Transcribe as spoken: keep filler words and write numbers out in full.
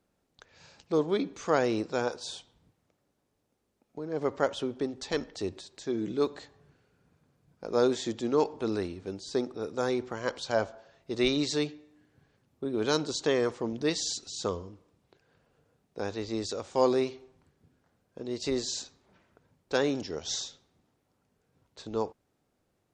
Lord, we pray that whenever perhaps we've been tempted to look at those who do not believe and think that they perhaps have it easy, we would understand from this psalm that it is a folly and it is dangerous to not